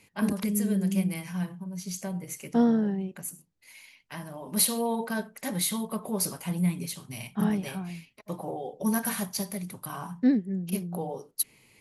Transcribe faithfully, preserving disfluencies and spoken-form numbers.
あの、鉄分の件ね、はい、お話ししたんですけども、はい。なんかその、あの、消化、多分消化酵素が足りないんでしょうね。なはい、ので、はい。やっぱこう、お腹張っちゃったりとか、うん、うん、うん。結構、